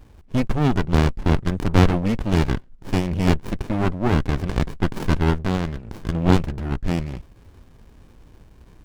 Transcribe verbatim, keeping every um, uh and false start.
He called at my apartment about a week later, saying he had secured work as an expert setter of diamonds and wanted to repay me.